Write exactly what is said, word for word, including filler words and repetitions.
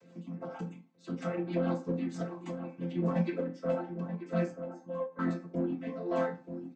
So try to be honest with yourself. If you want to give it a try, you want to give yourself a small first before you make a large.